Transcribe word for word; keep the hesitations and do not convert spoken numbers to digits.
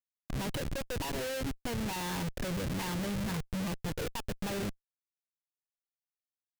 nói chuyện trước với bác ấy xem là thời điểm nào nên là phù hợp để tự tập được đây.